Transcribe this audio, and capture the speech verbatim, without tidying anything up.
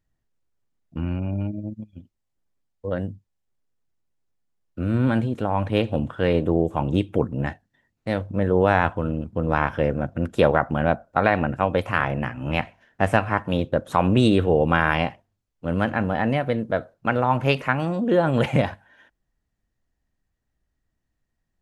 อืมเออ อืมอันที่ลองเทคผมเคยดูของญี่ปุ่นนะเนี่ยไม่รู้ว่าคุณคุณวาเคยแบบมันเกี่ยวกับเหมือนแบบตอนแรกเหมือนเข้าไปถ่ายหนังเนี่ยแล้วสักพักมีแบบซอมบี้โผล่มาเนี่ยเหมือนมันอันเหมือนอันเนี้ยเป็นแบบมันลองเทคทั้งเรื่องเลยอะ